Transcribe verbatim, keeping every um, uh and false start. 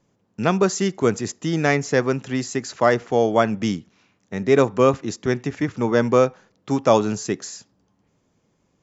Number sequence is T nine seven three six five four one B and date of birth is twenty-fifth November two thousand six.